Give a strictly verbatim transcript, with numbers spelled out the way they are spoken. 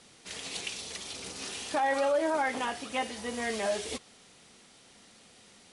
Try really hard not to get it in her nose.